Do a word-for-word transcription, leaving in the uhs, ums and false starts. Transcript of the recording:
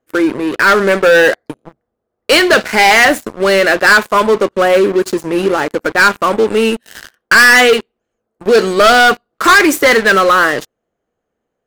freed me. I remember in the past when a guy fumbled the play, which is me, like if a guy fumbled me, I would love, Cardi said it in a line.